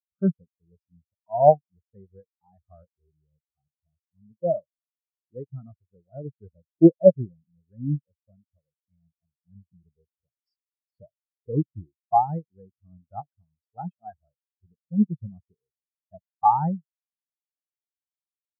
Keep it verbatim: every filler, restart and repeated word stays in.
perfect for listening to all your favorite iHeartRadio podcasts on the go. Raycon offers a wireless earbud for everyone in a range of fun colors and an unbeatable price. So, go to buy raycon dot com slash iHeart to get twenty percent off your order. That's buy